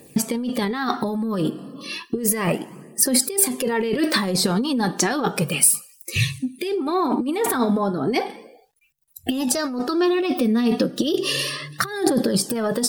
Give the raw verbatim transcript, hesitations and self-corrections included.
してみたら重い、うざい、そして避けられる対象になっちゃうわけです。でも皆さん思うのはね、えー、じゃあ求められてないとき、彼女として私